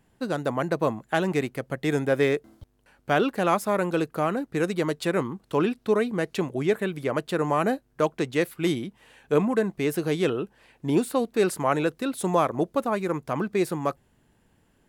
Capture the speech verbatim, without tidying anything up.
அந்த மண்டபம் அலங்கரிக்கப்பட்டிருந்தது. பல்கலாசாரங்களுக்கான பிரதியமைச்சரும் தொழில்துறை மற்றும் உயர்கல்வி அமைச்சருமான டாக்டர் ஜெஃப் லீ எம்முடன் பேசுகையில், நியூ சவுத் வேல்ஸ் மாநிலத்தில் சுமார் முப்பதாயிரம் தமிழ் பேசும் மக்கள்